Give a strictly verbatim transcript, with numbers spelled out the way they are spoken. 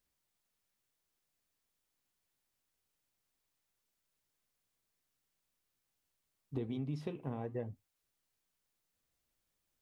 ¿De Vin Diesel? Ah, ya.